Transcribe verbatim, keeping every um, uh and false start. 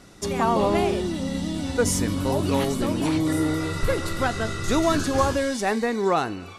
Follow the simple golden rule. Preach, brother. Do unto others and then run.